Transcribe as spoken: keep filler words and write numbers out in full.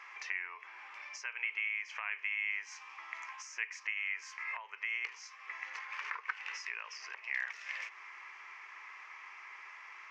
to seventy Ds, five Ds, six Ds, all the Ds. Let's see what else is in here.